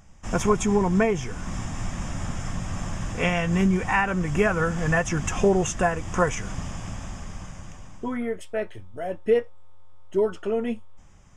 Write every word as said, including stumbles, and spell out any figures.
That's what you want to measure. And then you add them together, and that's your total static pressure. Who are you expecting? Brad Pitt? George Clooney?